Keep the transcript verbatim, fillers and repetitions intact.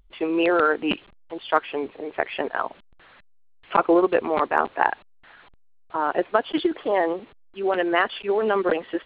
to mirror the instructions in Section L. Let's talk a little bit more about that. Uh, as much as you can, you want to match your numbering system